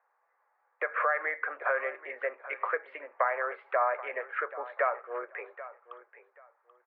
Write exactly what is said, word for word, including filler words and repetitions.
The primary component is an eclipsing binary star in a triple star grouping.